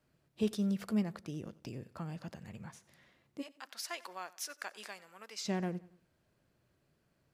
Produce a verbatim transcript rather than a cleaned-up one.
平均に含めなくていいよっていう考え方になります。で、あと最後は通貨以外のもので支払う